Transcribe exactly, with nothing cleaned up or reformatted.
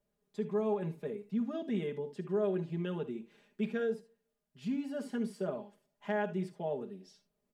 to grow in faith. You will be able to grow in humility because Jesus himself had these qualities.